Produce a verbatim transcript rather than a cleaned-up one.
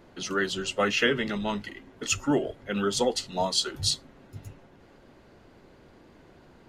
his razors by shaving a monkey. It's cruel and results in lawsuits.